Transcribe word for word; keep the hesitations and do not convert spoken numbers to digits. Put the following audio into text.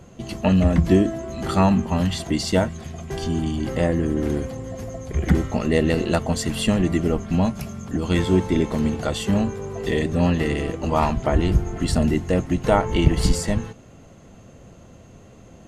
On a deux grandes branches spéciales qui est le, le, le, la conception et le développement, le réseau de télécommunications, euh, dont les, on va en parler plus en détail plus tard, et le système